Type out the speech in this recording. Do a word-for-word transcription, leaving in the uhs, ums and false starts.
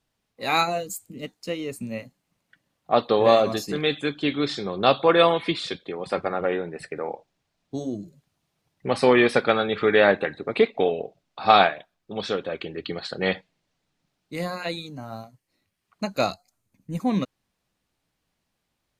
いやー、めっちゃいいですね。あとは、絶羨ましい。滅危惧種のナポレオンフィッシュっていうお魚がいるんですけど、おお。まあそういう魚に触れ合えたりとか、結構、はい、面白い体験できましたね。いやー、いいな。なんか、日本の